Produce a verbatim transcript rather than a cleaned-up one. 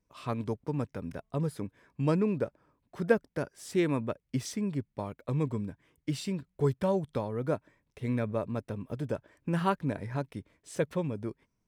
ꯍꯥꯡꯗꯣꯛꯄ ꯃꯇꯝꯗ ꯑꯃꯁꯨꯡ ꯃꯅꯨꯡꯗ ꯈꯨꯗꯛꯇ ꯁꯦꯝꯃꯕ ꯏꯁꯤꯡꯒꯤ ꯄꯥꯔꯛ ꯑꯃꯒꯨꯝꯅ ꯏꯁꯤꯡ ꯀꯣꯏꯇꯥꯎ-ꯇꯥꯎꯔꯒ ꯊꯦꯡꯅꯕ ꯃꯇꯝ ꯑꯗꯨꯗ ꯅꯍꯥꯛꯅ ꯑꯩꯍꯥꯛꯀꯤ ꯁꯛꯐꯝ ꯑꯗꯨ